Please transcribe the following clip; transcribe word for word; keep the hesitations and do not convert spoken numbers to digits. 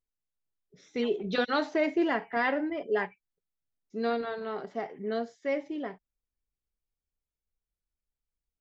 Sí, yo no sé si la carne, la, no, no, no, o sea, no sé si la,